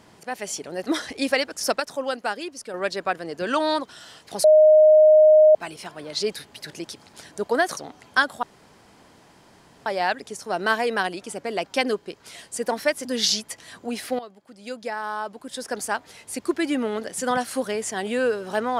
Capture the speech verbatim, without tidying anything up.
C'est pas facile, honnêtement. Il fallait pas que ce soit pas trop loin de Paris, puisque Roger Part venait de Londres, François pas les faire voyager, tout, puis toute l'équipe. Donc on a un incroyable. incroyable qui se trouve à Mareil-Marly, qui s'appelle la Canopée. C'est en fait c'est un gîte où ils font beaucoup de yoga, beaucoup de choses comme ça. C'est coupé du monde, c'est dans la forêt, c'est un lieu vraiment